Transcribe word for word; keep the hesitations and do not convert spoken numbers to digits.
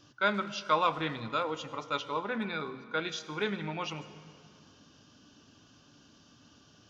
камер, шкала времени, да, очень простая шкала времени. Количество времени мы можем